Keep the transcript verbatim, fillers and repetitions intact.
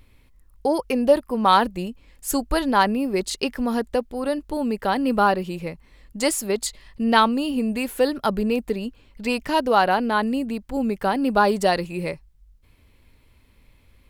ਉਹ ਇੰਦਰ ਕੁਮਾਰ ਦੀ ਸੁਪਰ ਨਾਨੀ ਵਿੱਚ ਇੱਕ ਮਹੱਤਵਪੂਰਨ ਭੂਮਿਕਾ ਨਿਭਾ ਰਹੀ ਹੈ, ਜਿਸ ਵਿੱਚ ਨਾਮੀ ਹਿੰਦੀ ਫ਼ਿਲਮ ਅਭਿਨੇਤਰੀ ਰੇਖਾ ਦੁਆਰਾ ਨਾਨੀ ਦੀ ਭੂਮਿਕਾ ਨਿਭਾਈ ਜਾ ਰਹੀ ਹੈ।